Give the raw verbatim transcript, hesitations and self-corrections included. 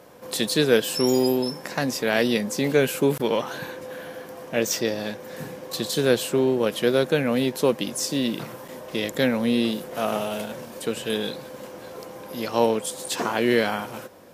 纸质的书看起来眼睛更舒服，而且纸质的书我觉得更容易做笔记，也更容易呃就是以后查阅啊